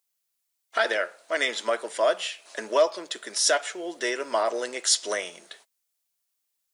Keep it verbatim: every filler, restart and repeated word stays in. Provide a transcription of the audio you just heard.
Hi there, my name is Michael Fudge, and welcome to Conceptual Data Modeling Explained.